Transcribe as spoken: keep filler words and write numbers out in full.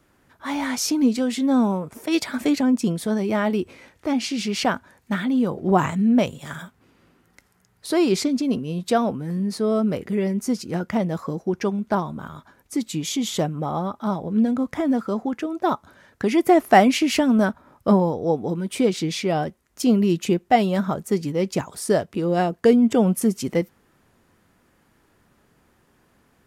哎呀，心里就是那种非常非常紧缩的压力。但事实上哪里有完美啊？所以圣经里面教我们说，每个人自己要看得合乎中道嘛，自己是什么啊？我们能够看得合乎中道。可是在凡事上呢，哦，我我们确实是要尽力去扮演好自己的角色，比如要耕种自己的